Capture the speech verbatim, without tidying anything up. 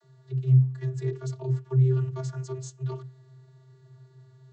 Können Sie etwas aufpolieren, was ansonsten doch